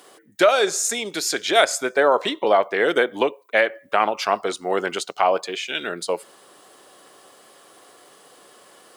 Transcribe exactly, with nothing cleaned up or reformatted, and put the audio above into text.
does seem to suggest that there are people out there that look at Donald Trump as more than just a politician or and so forth.